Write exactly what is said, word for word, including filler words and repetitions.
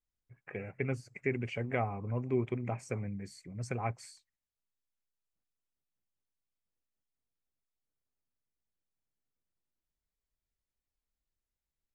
ك- في ناس كتير بتشجع رونالدو وتقول ده احسن من ميسي، وناس العكس.